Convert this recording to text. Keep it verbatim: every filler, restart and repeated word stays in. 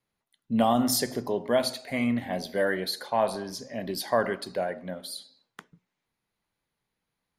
Non-cyclical breast pain has various causes and is harder to diagnose.